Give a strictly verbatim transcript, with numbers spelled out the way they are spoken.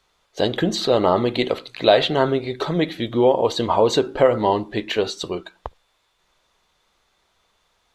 Sein Künstlername geht auf die gleichnamige Comicfigur aus dem Hause Paramount Pictures zurück.